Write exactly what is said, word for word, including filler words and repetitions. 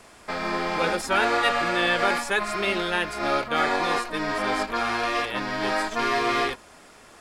Well, the sun, it never sets me, lads, no darkness dims the sky, and it's cheery.